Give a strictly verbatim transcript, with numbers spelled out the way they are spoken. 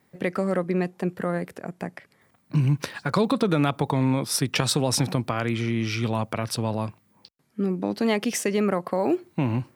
pre koho robíme ten projekt a tak. Uh-huh. A koľko teda napokon si času vlastne v tom Paríži žila a pracovala? No, bolo to nejakých sedem rokov. Uh-huh.